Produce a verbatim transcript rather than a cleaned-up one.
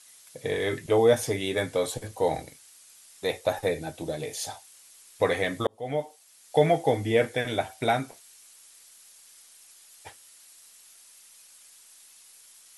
Eh, yo voy a seguir entonces con de estas de naturaleza. Por ejemplo, ¿cómo, cómo convierten las plantas